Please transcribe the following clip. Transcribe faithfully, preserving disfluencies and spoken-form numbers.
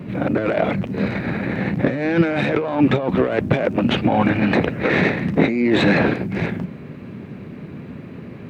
Found that out. And I had a long talk with Wright Patman this morning, and he's uh,